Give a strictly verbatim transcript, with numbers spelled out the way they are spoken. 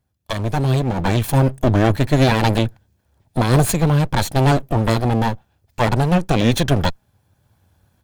അമിതമായി mobile phone ഉപയോഗിക്കുകയാണെങ്കിൽ മാനസികമായ പ്രശ്നങ്ങൾ ഉണ്ടാകുമെന്ന് പഠനങ്ങൾ തെളിയിച്ചിട്ടുണ്ട്.